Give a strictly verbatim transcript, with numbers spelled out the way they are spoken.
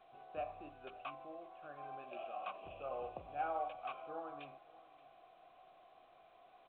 affected the people, turning them into zombies. So now I'm throwing these